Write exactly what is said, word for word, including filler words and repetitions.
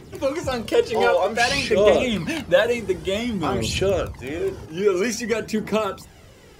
Focus on catching oh, up. I'm that ain't shook. the game. That ain't the game, though. I'm shook, dude. You, at least you got two cups.